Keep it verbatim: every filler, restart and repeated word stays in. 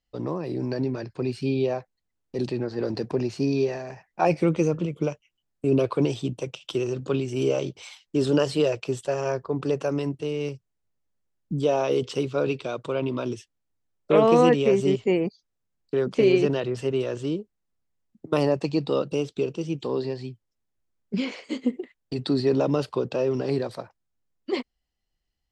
¿no? Hay un animal policía, el rinoceronte policía. Ay, creo que esa película de una conejita que quiere ser policía y, y es una ciudad que está completamente ya hecha y fabricada por animales. Creo que Oh, sería sí, sí, así. sí, Creo que ese sí. escenario sería así. Imagínate que todo te despiertes y todo sea así. Y tú seas la mascota de una jirafa.